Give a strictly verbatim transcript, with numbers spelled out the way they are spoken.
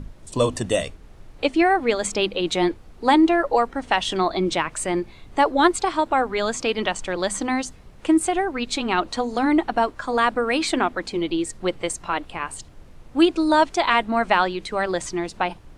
Flow today. If you're a real estate agent, lender, or professional in Jackson that wants to help our real estate investor listeners, consider reaching out to learn about collaboration opportunities with this podcast. We'd love to add more value to our listeners by